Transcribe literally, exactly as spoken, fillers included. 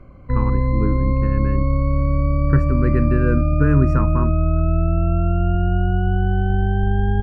Cardiff, Luton came in. Preston Wigan didn't. Burnley, Southampton.